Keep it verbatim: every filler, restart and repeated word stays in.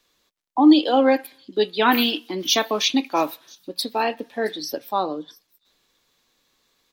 Only Ulrich, Budyonny and Shaposhnikov would survive the purges that followed.